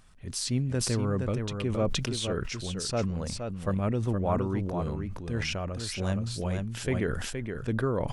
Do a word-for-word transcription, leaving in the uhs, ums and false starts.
It seemed that they were about to give up the search when suddenly, from out of the watery gloom, there shot a slim, white figure, the girl